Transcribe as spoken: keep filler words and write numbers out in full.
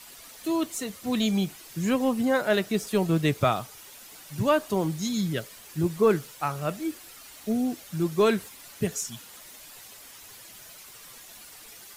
toute cette polémique, je reviens à la question de départ. Doit-on dire le golfe arabique ou le golfe persique?